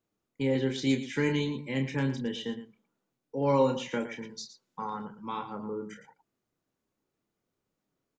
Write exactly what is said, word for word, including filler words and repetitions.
He has received training and transmission oral instructions on Mahamudra.